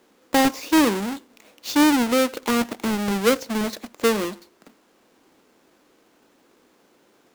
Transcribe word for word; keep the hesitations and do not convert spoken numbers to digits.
But here she looked up and yet not at it.